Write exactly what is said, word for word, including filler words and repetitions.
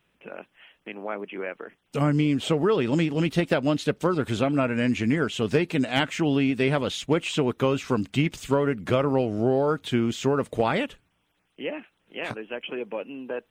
uh, I mean, why would you ever? I mean, so really, let me let me take that one step further because I'm not an engineer. So they can actually, they have a switch so it goes from deep-throated guttural roar to sort of quiet? Yeah, yeah. There's actually a button that